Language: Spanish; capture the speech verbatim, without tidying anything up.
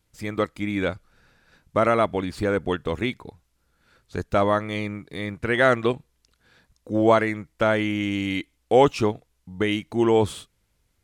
siendo adquirida para la Policía de Puerto Rico. Se estaban en, entregando cuarenta y ocho vehículos